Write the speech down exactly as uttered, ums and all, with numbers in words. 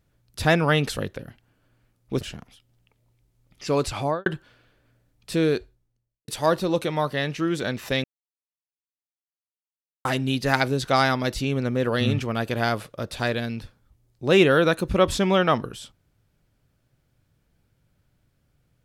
ten ranks right there with touchdowns. So it's hard to it's hard to look at Mark Andrews and think I need to have this guy on my team in the mid-range mm. when I could have a tight end later that could put up similar numbers.